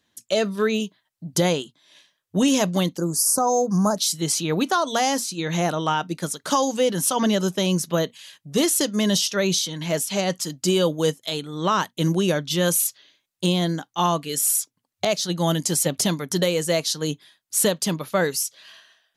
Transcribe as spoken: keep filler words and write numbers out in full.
every day. We have went through so much this year. We thought last year had a lot because of COVID and so many other things, but this administration has had to deal with a lot, and we are just in August, actually going into September. Today is actually September first.